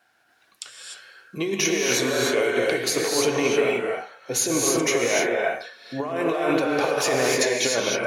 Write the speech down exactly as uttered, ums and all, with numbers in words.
New Triers logo depicts the Porta Nigra, a symbol of Trier, Rhineland-Palatinate, Germany.